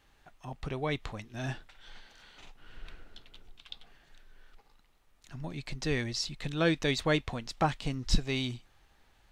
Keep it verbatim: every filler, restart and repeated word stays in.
I'll put a waypoint there. And what you can do is you can load those waypoints back into the